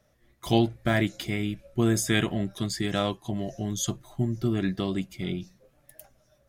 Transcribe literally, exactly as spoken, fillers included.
Cold Patty Cake puede ser un considerado como un subconjunto del Dolly Cake.